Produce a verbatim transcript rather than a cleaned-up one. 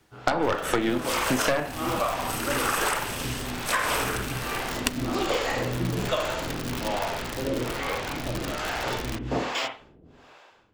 "I'll work for you," he said.